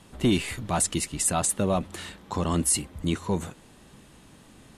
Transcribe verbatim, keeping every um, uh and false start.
tih baskijskih sastava, koronci, njihov